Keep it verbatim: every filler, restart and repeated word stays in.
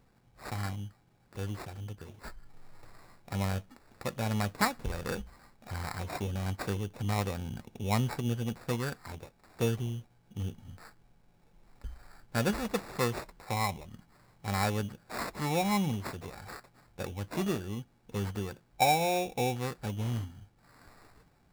sine thirty-seven degrees. And when I put that in my calculator, uh, I see an answer would come out in one significant figure. I get thirty newtons. Now this is the first problem, and I would strongly suggest that what you do is do it all over again.